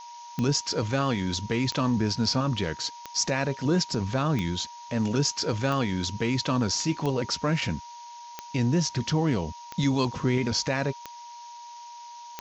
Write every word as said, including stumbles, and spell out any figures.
lists of values based on business objects, static lists of values, and lists of values based on a S Q L expression. In this tutorial, you will create a static